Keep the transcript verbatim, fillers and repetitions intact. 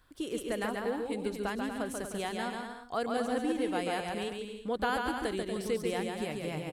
کی اصطلاح کو ہندوستانی فلسفیانہ اور مذہبی روایات میں متعدد طریقوں سے بیان کیا گیا ہے۔